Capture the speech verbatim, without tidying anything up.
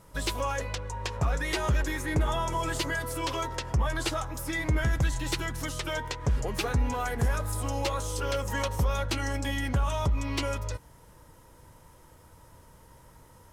Ich frei, all die Jahre, die sie nahm, hol ich mir zurück. Meine Schatten ziehen mit, ich geh Stück für Stück. Und wenn mein Herz zu Asche wird, verglühen die Narben mit.